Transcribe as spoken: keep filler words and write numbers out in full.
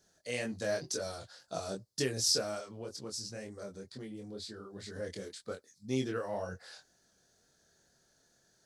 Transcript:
and that uh, uh, Dennis, uh, what's what's his name, uh, the comedian was your was your head coach, but neither are